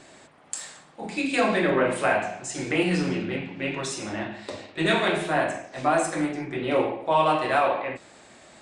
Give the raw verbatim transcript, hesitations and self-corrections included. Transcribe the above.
O que é um pneu run flat? Assim, bem resumido, bem, bem por cima, né? Pneu run flat é basicamente um pneu qual a lateral é